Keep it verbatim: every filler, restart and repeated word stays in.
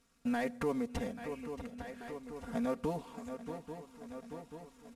nitromethane. N O two